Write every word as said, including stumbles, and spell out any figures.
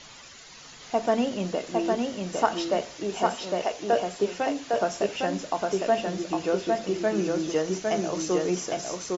happening in that way, happening in that such way, that it has impacted it has different perceptions of different individuals with different religions and also races.